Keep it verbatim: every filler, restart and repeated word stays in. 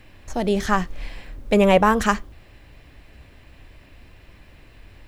สวัสดีค่ะเป็นยังไงบ้างคะ